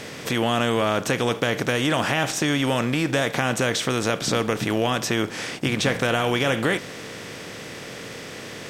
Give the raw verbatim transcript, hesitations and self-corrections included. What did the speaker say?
If you want to uh, take a look back at that, you don't have to. You won't need that context for this episode, but if you want to, you can check that out. We got a great